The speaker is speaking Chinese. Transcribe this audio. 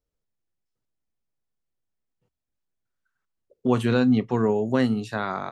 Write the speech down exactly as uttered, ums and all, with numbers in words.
我觉得你不如问一下